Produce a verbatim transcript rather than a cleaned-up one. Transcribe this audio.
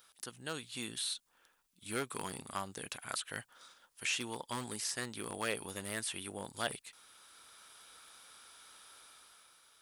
It's of no use your going on there to ask her, for she will only send you away with an answer you won't like.